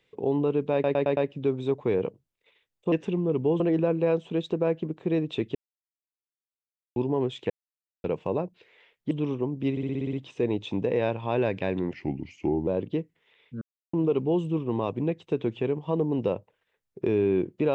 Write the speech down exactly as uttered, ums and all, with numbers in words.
Onları belki, belki dövize koyarım. Sonra yatırımları boz. Sonra ilerleyen süreçte belki bir kredi çekerim. Vurmamış kenara falan. Dururum bir, bir iki sene içinde eğer hala gelmemiş olursa o vergi. Bunları bozdururum abi. Nakite dökerim. Hanımın da e, biraz